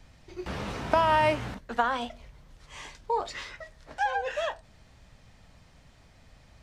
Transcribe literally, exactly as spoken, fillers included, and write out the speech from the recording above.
Bye. Bye. What?